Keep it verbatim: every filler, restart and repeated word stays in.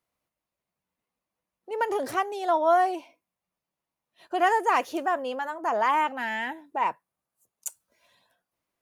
นี่มันถึงขั้นนี้แล้วเว้ย คือถ้าจะจ๋าคิดแบบนี้มาตั้งแต่แรกนะ แบบ